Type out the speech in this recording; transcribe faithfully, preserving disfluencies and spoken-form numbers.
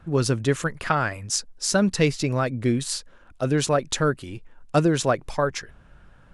was of different kinds, some tasting like goose, others like turkey, others like partridge.